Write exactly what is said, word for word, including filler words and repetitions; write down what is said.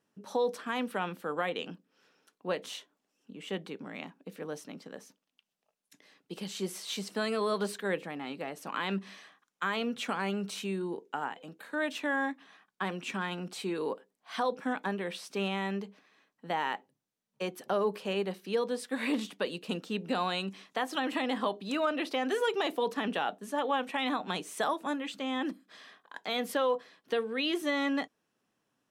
pull time from for writing, which you should do, Maria, if you're listening to this, because she's she's feeling a little discouraged right now, you guys. So I'm I'm trying to uh, encourage her. I'm trying to help her understand that it's okay to feel discouraged, but you can keep going. That's what I'm trying to help you understand. This is like my full-time job. This is what I'm trying to help myself understand. And so the reason